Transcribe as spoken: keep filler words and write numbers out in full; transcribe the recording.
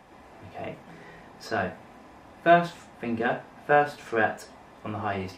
Okay, so first finger, first fret on the high E